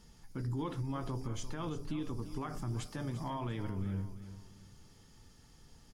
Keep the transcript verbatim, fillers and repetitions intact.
It guod moat op 'e stelde tiid op it plak fan bestimming ôflevere wurde.